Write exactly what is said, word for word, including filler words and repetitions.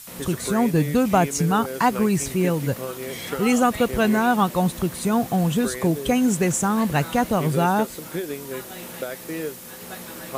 construction de deux bâtiments à Greasefield. Les entrepreneurs en construction ont jusqu'au quinze décembre à quatorze heures